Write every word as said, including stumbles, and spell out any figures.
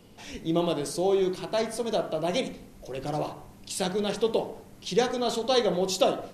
今までそういう固い務めだっただけに、これからは気さくな人と気楽な所帯が持ちたい、